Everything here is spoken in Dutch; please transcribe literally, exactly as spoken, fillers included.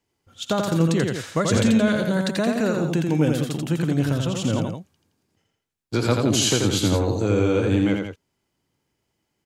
Staat genoteerd. Waar zit u naar, naar te kijken op dit moment? Want de ontwikkelingen gaan zo snel. Het gaat ontzettend snel. Uh, en je merkt